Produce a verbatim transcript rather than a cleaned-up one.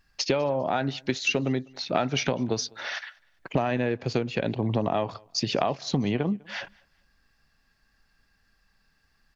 Ja, eigentlich bist du schon damit einverstanden, dass kleine persönliche Änderungen dann auch sich aufsummieren.